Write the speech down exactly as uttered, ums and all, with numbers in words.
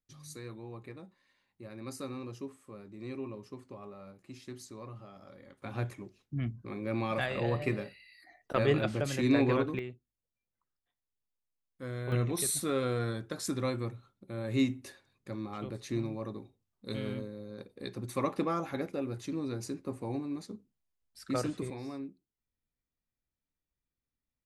شخصية جوه كده. يعني مثلا أنا بشوف دينيرو، لو شفته على كيس شيبسي ورا ه- يعني هاكله مم. من غير ما أعرف هو كده. أي- طب ايه فاهم الافلام اللي الباتشينو بتعجبك برضو. ليه؟ أه قول لي بص، كده. أه تاكسي درايفر، أه هيت كان مع الباتشينو شفته. برضو. امم. أه طب اتفرجت بقى على حاجات لالباتشينو زي سنت اوف وومن مثلا؟ في سنت اوف سكارفيس. وومن.